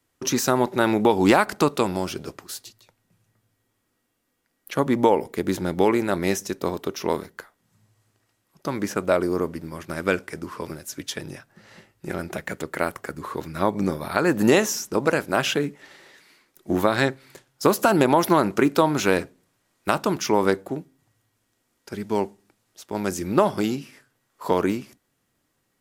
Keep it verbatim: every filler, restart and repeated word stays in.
či samotnému Bohu. Jak toto môže dopustiť? Čo by bolo, keby sme boli na mieste tohoto človeka? O tom by sa dali urobiť možno aj veľké duchovné cvičenia. Nielen takáto krátka duchovná obnova. Ale dnes, dobre, v našej úvahe, zostaňme možno len pri tom, že na tom človeku, ktorý bol spomedzi mnohých chorých,